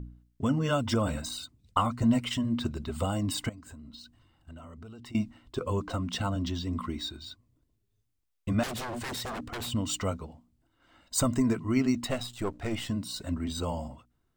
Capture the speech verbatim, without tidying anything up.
When we are joyous, our connection to the divine strengthens, and our ability to overcome challenges increases. Imagine facing a personal struggle, something that really tests your patience and resolve.